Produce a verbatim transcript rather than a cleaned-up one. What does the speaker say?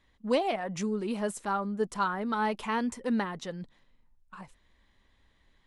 Where Julie has found the time, I can't imagine. I